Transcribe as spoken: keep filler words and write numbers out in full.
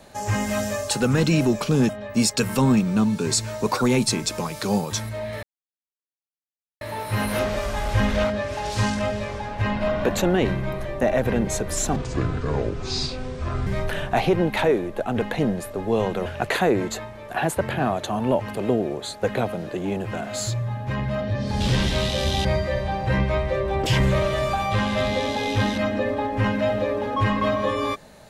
To the medieval clergy, these divine numbers were created by God. But to me, they're evidence of something else. A hidden code that underpins the world, a code that has the power to unlock the laws that govern the universe.